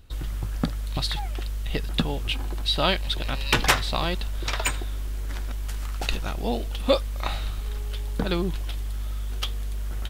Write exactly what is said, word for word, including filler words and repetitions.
Must have hit the torch. So I'm just going to put that aside. Get that wall. Huh. Hello.